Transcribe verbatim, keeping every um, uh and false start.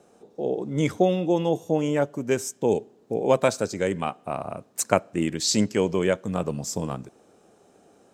日本語の翻訳ですと私たちが今使っている新共同訳などもそうなんです。